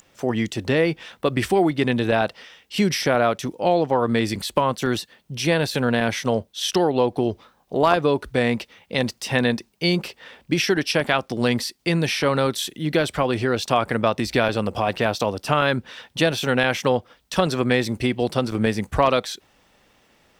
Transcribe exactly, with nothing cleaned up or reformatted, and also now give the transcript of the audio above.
for you today. But before we get into that, huge shout out to all of our amazing sponsors, Janus International, Store Local, Live Oak Bank, and Tenant Incorporated. Be sure to check out the links in the show notes. You guys probably hear us talking about these guys on the podcast all the time. Janus International, tons of amazing people, tons of amazing products.